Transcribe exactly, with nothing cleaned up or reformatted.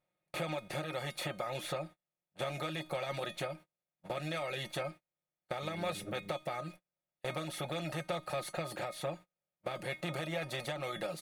ମଧ୍ୟରେ ରହିଛି ବାଉଁଶ, ଜଙ୍ଗଲୀ କଳାମରିଚ, ବନ୍ୟ ଅଳେଇଚ, କାଲାମସ୍ ବେତ ପାନ୍ ଏବଂ ସୁଗନ୍ଧିତ ଖସଖସ ଘାସ ବା ଭେଟିଭେରିଆ ଜିଜାନୋଇଡସ୍।